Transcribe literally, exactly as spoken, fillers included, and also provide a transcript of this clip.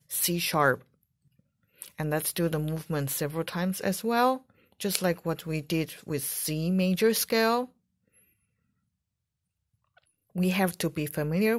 C sharp. And let's do the movement several times as well, just like what we did with C major scale. We have to be familiar